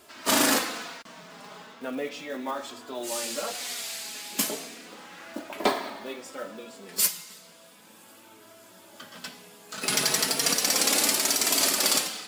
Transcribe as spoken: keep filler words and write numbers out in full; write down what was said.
Now make sure your marks are still lined up. They can start loosening.